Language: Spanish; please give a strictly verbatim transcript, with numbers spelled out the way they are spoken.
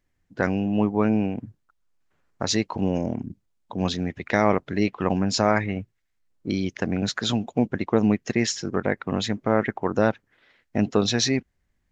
dan un muy buen, así como, como significado a la película, un mensaje. Y también es que son como películas muy tristes, ¿verdad? Que uno siempre va a recordar. Entonces sí.